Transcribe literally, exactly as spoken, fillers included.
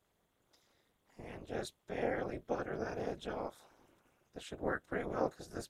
And just barely butter that edge off. This should work pretty well because this